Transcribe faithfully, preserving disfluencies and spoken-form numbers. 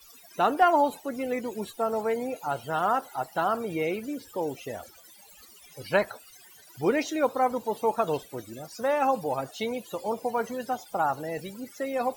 Tam dal Hospodin lidu ustanovení a řád a tam jej vyzkoušel. Řekl, budeš-li opravdu poslouchat Hospodina, svého Boha, činit, co on považuje za správné, řídit se jeho